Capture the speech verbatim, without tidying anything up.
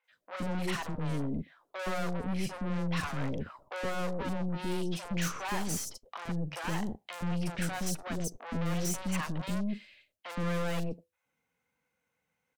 when we've had a win, or when we feel empowered, or when we can trust our gut and we can trust what's noticing happening, and we're like,